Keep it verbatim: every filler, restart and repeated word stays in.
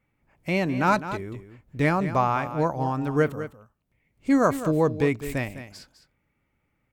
and not do down by or on the river. Here are four big things.